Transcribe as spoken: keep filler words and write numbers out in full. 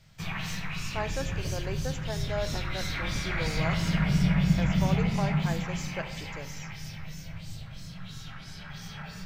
Prices in the latest tender ended mostly lower, as falling oil prices spread jitters.